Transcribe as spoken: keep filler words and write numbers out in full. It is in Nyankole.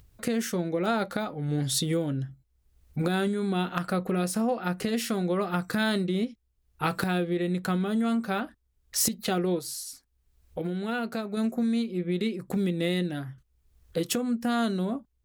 akeshongoro aka omunsi yoona. Bwanyuma akakurasaho akeshongoro akandi akabaire nikamanywa nka Sichalos omu mwaka gw'enkumi ibiri ikumi n'ena. Ekyomutaano